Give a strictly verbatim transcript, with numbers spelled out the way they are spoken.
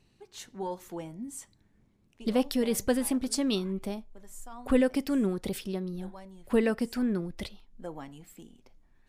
Il vecchio rispose semplicemente: quello che tu nutri, figlio mio, quello che tu nutri.